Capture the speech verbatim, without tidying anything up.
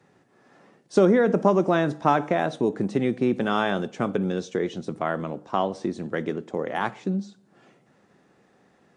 So here at the Public Lands Podcast, we'll continue to keep an eye on the Trump administration's environmental policies and regulatory actions.